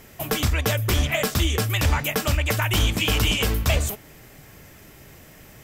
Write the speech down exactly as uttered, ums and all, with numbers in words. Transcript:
Some people get P H D, me never get none, me get a D V D.